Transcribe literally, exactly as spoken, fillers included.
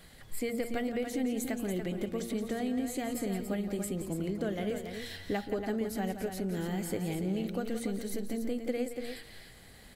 Si es de para inversionista, con el veinte por ciento de inicial serían cuarenta y cinco mil dólares, la cuota mensual aproximada sería en mil cuatrocientos setenta y tres.